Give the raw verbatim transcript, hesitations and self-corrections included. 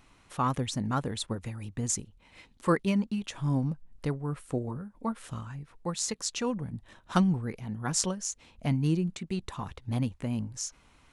Fathers and mothers were very busy, for in each home there were four or five or six children, hungry and restless and needing to be taught many things.